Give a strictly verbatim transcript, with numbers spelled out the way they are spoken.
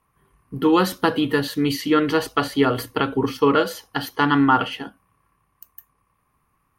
Dues petites missions espacials precursores estan en marxa.